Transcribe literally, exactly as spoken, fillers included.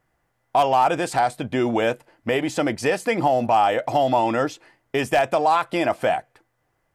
a lot of this has to do with maybe some existing home buyer, homeowners, is that the lock-in effect.